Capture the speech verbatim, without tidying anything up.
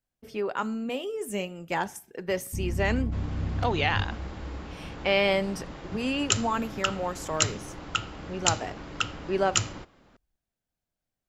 a few amazing guests this season. Oh, yeah. And we want to hear more stories. We love it. We love